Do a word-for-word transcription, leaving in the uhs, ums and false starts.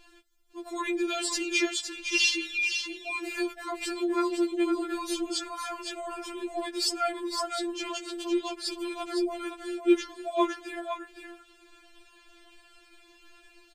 According to those teachers, she wanted to come to the world and no one else was allowed in order to avoid the snide and snide judgment of looks of the other woman, which rewarded their honor there.